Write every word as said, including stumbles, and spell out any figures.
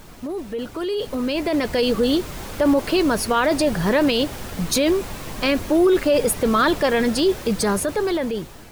मूं बिल्कुल ही उम्मीद न कई हुई त मूंखे मसवाड़ जे घर में जिम ऐं पूल खे इस्तेमाल करण जी इजाज़त मिलंदी।